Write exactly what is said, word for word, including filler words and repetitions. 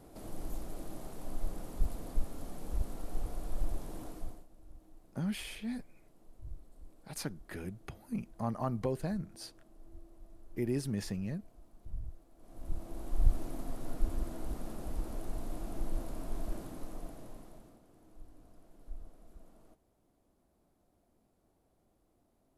Oh shit. That's a good point on, on both ends. It is missing it.